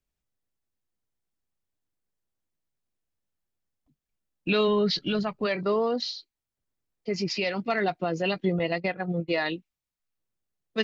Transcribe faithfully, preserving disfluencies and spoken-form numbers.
Los, los acuerdos que se hicieron para la paz de la Primera Guerra Mundial,